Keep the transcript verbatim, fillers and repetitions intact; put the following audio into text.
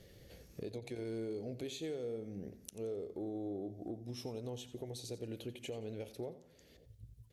Et donc euh, on pêchait euh, euh, au, au bouchon là, non je sais plus comment ça s'appelle le truc que tu ramènes vers toi.